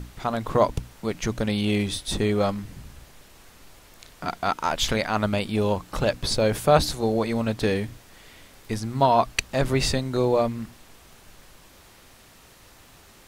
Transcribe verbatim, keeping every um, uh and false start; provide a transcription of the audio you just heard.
pan and crop, which you're going to use to um, uh, actually animate your clip. So first of all, what you want to do is mark every single um,